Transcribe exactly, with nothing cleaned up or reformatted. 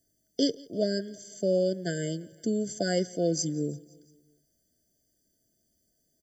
eight one four nine two five four zero.